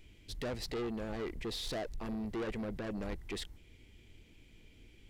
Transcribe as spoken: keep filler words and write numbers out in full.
was devastated, and I just sat on the edge of my bed and I just